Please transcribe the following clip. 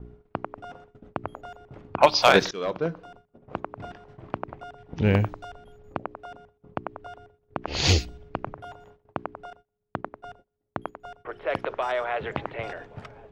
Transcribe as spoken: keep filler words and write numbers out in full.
Outside. Are they still out there? Yeah. Protect the biohazard container.